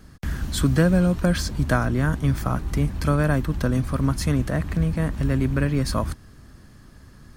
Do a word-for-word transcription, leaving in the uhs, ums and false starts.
Su Developers Italia, infatti, troverai tutte le informazioni tecniche e le librerie software.